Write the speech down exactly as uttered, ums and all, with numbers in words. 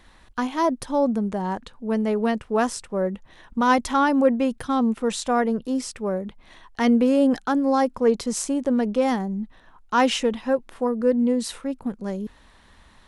I had told them that, when they went westward, my time would be come for starting eastward, and being unlikely to see them again, I should hope for good news frequently.